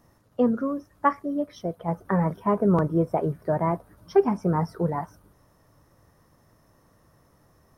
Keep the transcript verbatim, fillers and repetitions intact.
امروز وقتی یک شرکت عملکرد مالی ضعیف دارد چه کسی مسئول است؟